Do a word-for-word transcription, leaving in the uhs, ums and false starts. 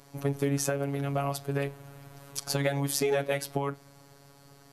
one point three seven million barrels per day. So again, we've seen that export